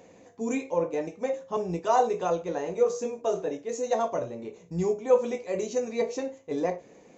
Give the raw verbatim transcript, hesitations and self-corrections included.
पूरी ऑर्गेनिक में हम निकाल निकाल के लाएंगे और सिंपल तरीके से यहां पढ़ लेंगे। Nucleophilic addition reaction,